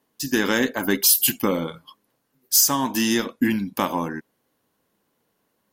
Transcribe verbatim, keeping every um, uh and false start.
considérait avec stupeur, sans dire une parole.